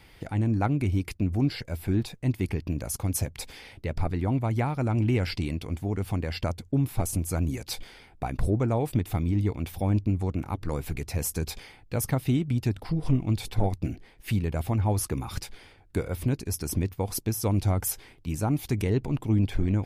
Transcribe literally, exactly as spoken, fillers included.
einen lang gehegten Wunsch erfüllt, entwickelten das Konzept. Der Pavillon war jahrelang leerstehend und wurde von der Stadt umfassend saniert. Beim Probelauf mit Familie und Freunden wurden Abläufe getestet. Das Café bietet Kuchen und Torten, viele davon hausgemacht. Geöffnet ist es mittwochs bis sonntags. Die sanfte Gelb- und Grüntöne